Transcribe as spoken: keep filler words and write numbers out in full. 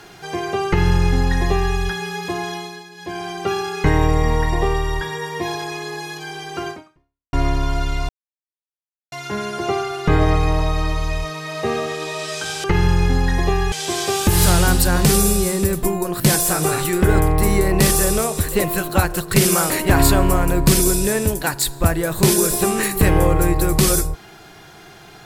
Jamiyeni bugun xiyasama Yürek diye neden o sensiz qatı qiyman Yaşamanı gün günden qaçıp bar ya huvvetim Sen olaydı görüp